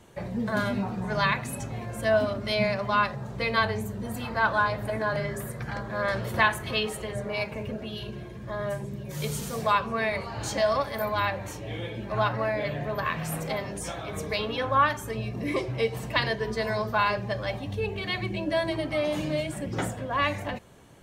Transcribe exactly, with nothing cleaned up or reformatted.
um, relaxed. So they're a lot. They're not as busy about life. They're not as um, fast-paced as America can be. Um, it's just a lot more chill and a lot, a lot more relaxed. And it's rainy a lot, so you, it's kind of the general vibe that like you can't get everything done in a day anyway. So just relax.